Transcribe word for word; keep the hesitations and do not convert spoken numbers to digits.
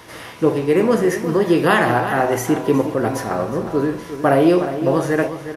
Lo que queremos es no llegar a, a decir que hemos colapsado, ¿no? Entonces, para ello vamos a hacer